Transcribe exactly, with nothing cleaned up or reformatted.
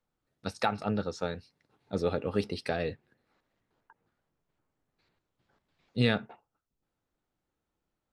was ganz anderes sein. Also halt auch richtig geil. Ja,